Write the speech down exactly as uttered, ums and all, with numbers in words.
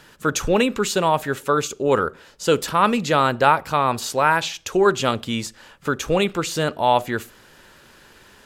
for twenty percent off your first order. So TommyJohn.com slash tour junkies for twenty percent off your